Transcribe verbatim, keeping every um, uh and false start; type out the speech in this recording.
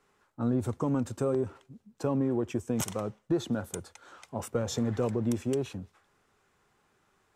And leave a comment to tell you, tell me what you think about this method of passing a double deviation.